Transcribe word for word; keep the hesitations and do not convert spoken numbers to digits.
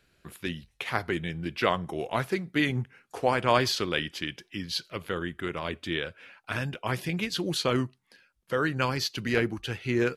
of the cabin in the jungle, I think being quite isolated is a very good idea. And I think it's also very nice to be able to hear